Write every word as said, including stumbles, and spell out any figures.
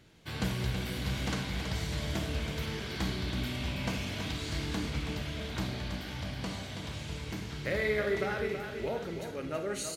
Hey everybody, welcome to another